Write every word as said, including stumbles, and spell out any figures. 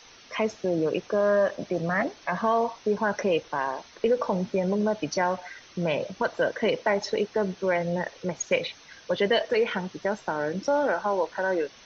开始有一个 demand， 然后计划可以把一个空间弄得比较美，或者可以带出一个 brand message。我觉得这一行比较少人做，然后我看到有